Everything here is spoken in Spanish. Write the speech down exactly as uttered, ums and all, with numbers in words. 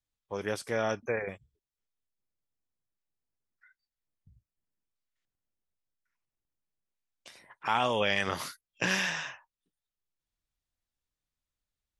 Podrías quedarte. Ah, bueno.